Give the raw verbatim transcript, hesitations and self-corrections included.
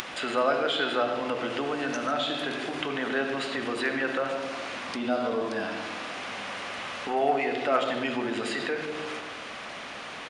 се залагаше за унапредување на нашите културни вредности во земјата и на народот. Во овие тажни мигови за сите,